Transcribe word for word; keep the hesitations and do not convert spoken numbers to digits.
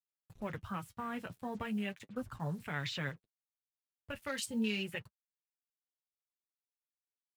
Quarter past five, followed by Nucht with Colin Farshire. But first the news at